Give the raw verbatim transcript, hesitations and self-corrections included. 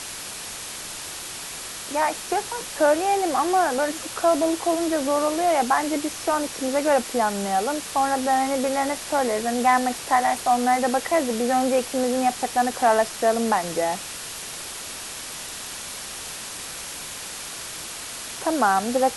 Ya istiyorsan söyleyelim ama böyle çok kalabalık olunca zor oluyor ya. Bence biz şu an ikimize göre planlayalım. Sonra da hani birilerine söyleriz. Hani gelmek isterlerse onlara da bakarız. Biz önce ikimizin yapacaklarını kararlaştıralım bence. Tamam, direkt